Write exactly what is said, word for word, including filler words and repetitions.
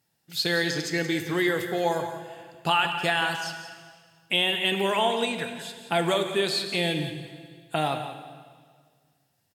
series. It's going to be three or four podcasts, and, and we're all leaders. I wrote this in uh,